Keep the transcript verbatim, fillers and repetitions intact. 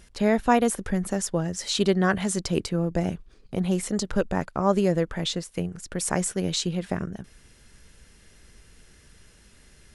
Terrified as the princess was, she did not hesitate to obey, and hastened to put back all the other precious things precisely as she had found them.